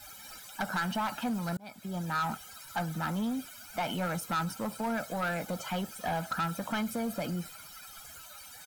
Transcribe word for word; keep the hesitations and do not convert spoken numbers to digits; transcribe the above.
A contract can limit the amount of money that you're responsible for or the types of consequences that you